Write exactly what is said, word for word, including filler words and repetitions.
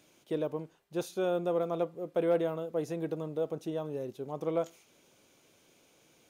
അല്ല അപ്പം ജസ്റ്റ് എന്താ പറയുക നല്ല പരിപാടിയാണ്, പൈസയും കിട്ടുന്നുണ്ട്, അപ്പം ചെയ്യാമെന്ന് വിചാരിച്ചു. മാത്രമല്ല